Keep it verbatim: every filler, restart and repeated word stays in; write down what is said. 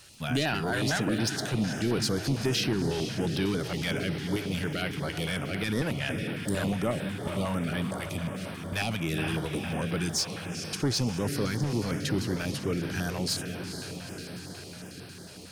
last yeah, year. Yeah, I remember. We just couldn't do it. So I think this year we'll we'll do it. If I get, I'm waiting to hear back if I get in. If I get in again, yeah. then we'll go. We'll go and I, I can navigate it a little bit more. But it's it's pretty simple. Go for like, I think we'll like two or three nights, go to the panels.